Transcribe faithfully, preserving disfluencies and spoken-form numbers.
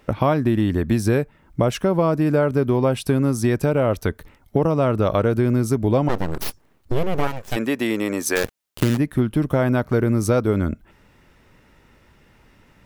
Hal diliyle bize, başka vadilerde dolaştığınız yeter artık, oralarda aradığınızı bulamadınız. Yeniden kendi dininize, kendi kültür kaynaklarınıza dönün.